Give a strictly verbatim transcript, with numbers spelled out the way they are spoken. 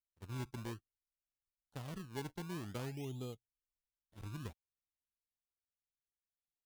ഇറങ്ങിയെത്തുമ്പോൾ car ഇവിടെ തന്നെ ഉണ്ടാവുമോ എന്ന് അറിയില്ല.